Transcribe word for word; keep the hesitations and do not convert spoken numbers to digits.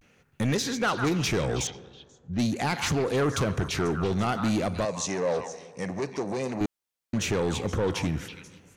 And this is not wind chills. The actual air temperature will not be above zero, and with the wind, we have wind chills approaching